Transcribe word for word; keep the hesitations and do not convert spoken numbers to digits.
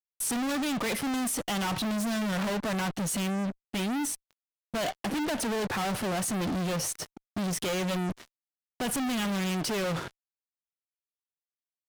Similarly, gratefulness and optimism or hope are not the same things, but I think that's a really powerful lesson that you just you just gave, and that's something I'm learning too.